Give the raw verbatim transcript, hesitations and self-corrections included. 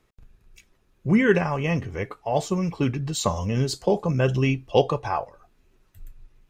Weird Al Yankovic also included the song in his polka medley Polka Power!